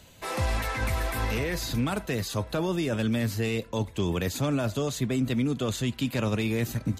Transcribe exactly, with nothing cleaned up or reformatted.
Es martes, octavo día del mes de octubre. Son las dos y veinte minutos. Soy Quique Rodríguez.